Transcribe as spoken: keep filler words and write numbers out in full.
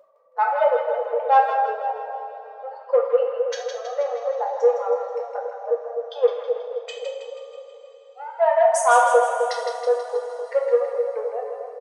தமிழகத்தில் எல்லாருக்கும் புதுக்கோட்டை இன்று முழுமைமிகு தஞ்சை மாவட்டத்தில் பகுதிகள் முக்கிய இடத்தில் பெற்றுள்ளது. இந்த அளவு சாகுபடி பெற்றிருப்பது மிக பெருமையுள்ள